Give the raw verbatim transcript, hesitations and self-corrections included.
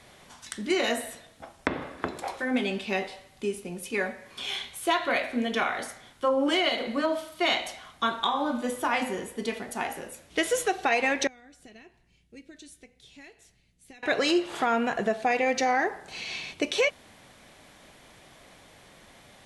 this fermenting kit, these things here, separate from the jars. The lid will fit on all of the sizes, the different sizes. This is the Fido jar setup. We purchased the kit separately from the Fido jar. The kit